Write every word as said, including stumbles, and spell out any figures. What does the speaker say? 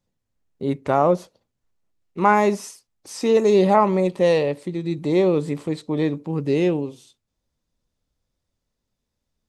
e tal. Mas se ele realmente é filho de Deus e foi escolhido por Deus,